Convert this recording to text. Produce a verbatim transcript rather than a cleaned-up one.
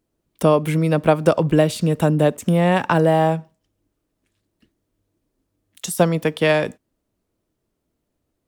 To brzmi naprawdę obleśnie, tandetnie, ale czasami takie